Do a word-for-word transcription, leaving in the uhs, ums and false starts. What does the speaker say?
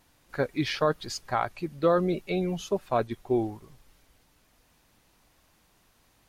e shorts caqui dorme em um sofá de couro.